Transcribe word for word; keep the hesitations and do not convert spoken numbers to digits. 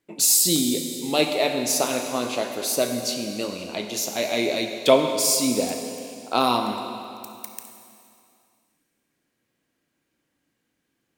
see Mike Evans sign a contract for seventeen million dollars. I just, I, I, I don't see that. Um,